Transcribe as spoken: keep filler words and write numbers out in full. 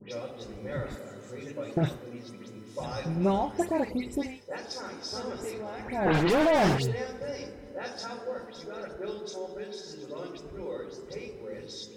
Nossa, cara, que isso? Cara, de verdade. That's how it works. You gotta build small businesses with entrepreneurs, pay for it,